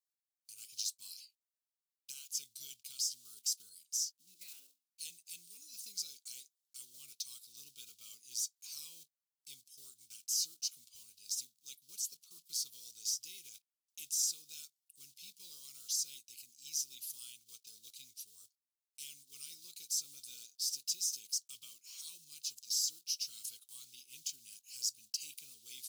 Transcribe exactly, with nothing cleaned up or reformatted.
and I can just buy. That's a good customer experience. You got it. And and one of the things I, I, I want to talk a little bit about is how important that search component is. See, like, what's the purpose of all this data? It's so that when people are on our site, they can easily find what they're looking for. And when I look at some of the statistics about how much of the search traffic on the internet has been taken away